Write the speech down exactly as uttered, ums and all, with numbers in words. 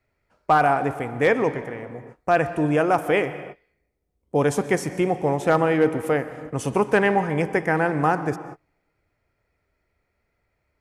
para defender lo que creemos, para estudiar la fe. Por eso es que existimos, Conoce, Ama, Vive tu Fe. Nosotros tenemos en este canal más de